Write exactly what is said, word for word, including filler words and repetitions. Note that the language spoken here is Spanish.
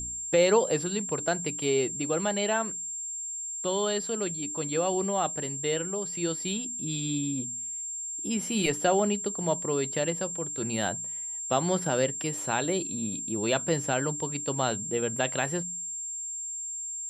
Pero eso es lo importante, que de igual manera todo eso lo lle- conlleva a uno a aprenderlo sí o sí y, y sí, está bonito como aprovechar esa oportunidad. Vamos a ver qué sale y, y voy a pensarlo un poquito más. De verdad, gracias